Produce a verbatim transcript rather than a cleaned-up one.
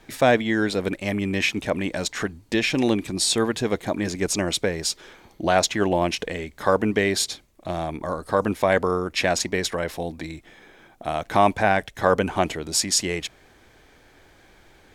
Five years of an ammunition company as traditional and conservative a company as it gets in our space. Last year launched a carbon-based um, or a carbon fiber chassis-based rifle, the uh, Compact Carbon Hunter, the C C H.